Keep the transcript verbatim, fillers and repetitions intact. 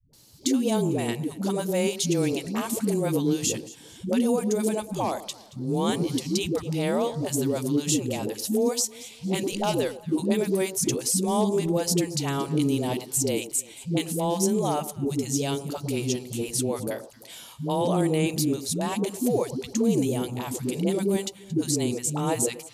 Two young men who come of age during an African revolution, but who are driven apart, one into deeper peril as the revolution gathers force, and the other who immigrates to a small Midwestern town in the United States and falls in love with his young Caucasian caseworker. All Our Names moves back and forth between the young African immigrant, whose name is Isaac,